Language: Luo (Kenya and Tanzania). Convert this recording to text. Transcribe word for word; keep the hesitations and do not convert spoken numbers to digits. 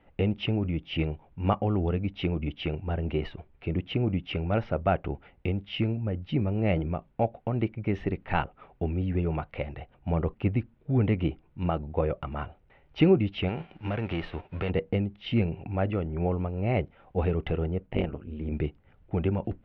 en chieng' odiochieng' ma oluwore gi chieng' odiochieng' mar ngeso. Kendo chieng' odiochieng' mar sabato en chieng' ma ji mang'eny ma ok ondik gi sirikal omi yweyo makende mondo kidhi kuondegi mag goyo amal. Chieng' odiochieng' mar ngeso bende en chieng' ma jonyuol mang'eny ohero tero nyithindo limbe kuonde ma